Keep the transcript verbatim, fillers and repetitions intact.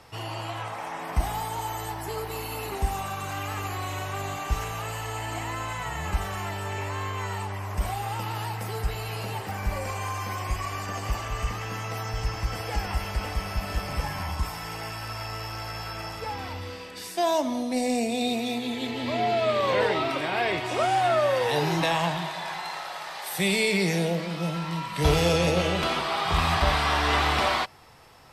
For me. Very nice. And I feel good.